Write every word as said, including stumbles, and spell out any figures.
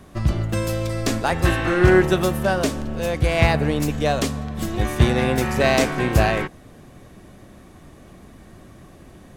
Like those birds of a feather, they're gathering together and feeling exactly like